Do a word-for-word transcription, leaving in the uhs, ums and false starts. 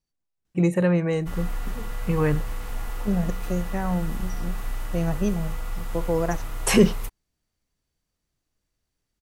tranquilizar a mi mente. Y bueno, No, te, da un- me imagino, un poco gráfico. sí.